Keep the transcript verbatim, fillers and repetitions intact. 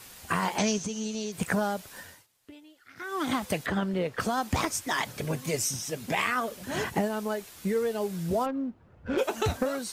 Uh, anything you need at the club? Benny, I don't have to come to the club. That's not what this is about. And I'm like, you're in a one person